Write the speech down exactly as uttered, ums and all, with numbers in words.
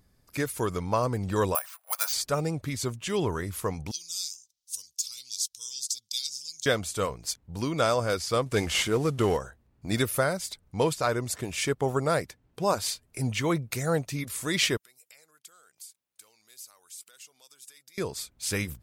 Gift for the mom in your life with a stunning piece of jewelry from Blue Nile. From timeless pearls to dazzling gemstones, Blue Nile has something she'll adore. Need it fast? Most items can ship overnight. Plus, enjoy guaranteed free shipping and returns. Don't miss our special Mother's Day deals. Save